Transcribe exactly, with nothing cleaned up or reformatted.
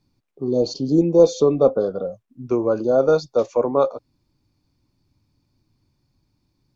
Les llindes són de pedra, dovellades de forma esqueixada.